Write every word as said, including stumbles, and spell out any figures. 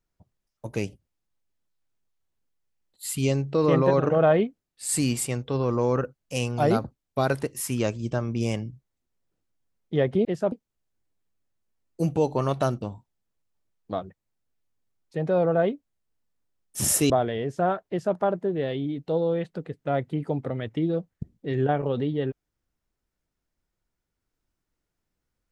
Ok. Siento ¿Sientes dolor. dolor ahí? Sí, siento dolor en Ahí la parte. Sí, aquí también. y aquí. Esa. Un poco, no tanto. Vale. ¿Sientes dolor ahí? Sí, Vale, esa, esa parte de ahí, todo esto que está aquí comprometido, es la rodilla.